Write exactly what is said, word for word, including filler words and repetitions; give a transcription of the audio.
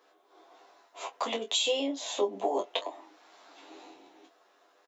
включи субботу